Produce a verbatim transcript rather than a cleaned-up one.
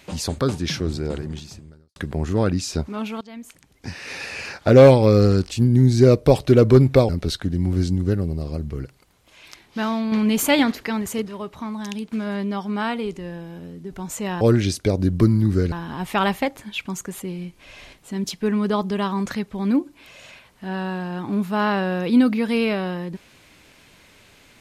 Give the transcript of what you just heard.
il s'en passe des choses à la M J C de Manosque. Bonjour Alice. Bonjour James. Alors, euh, tu nous apportes la bonne part, hein, parce que les mauvaises nouvelles, on en a ras-le-bol. Ben, on essaye, en tout cas, on essaye de reprendre un rythme normal et de, de penser à... J'espère des bonnes nouvelles. À, à faire la fête, je pense que c'est, c'est un petit peu le mot d'ordre de la rentrée pour nous. Euh, on va euh, inaugurer... Euh,